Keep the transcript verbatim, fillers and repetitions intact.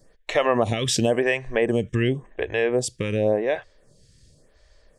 camera in my house and everything. Made him a brew. Bit nervous, but uh, yeah.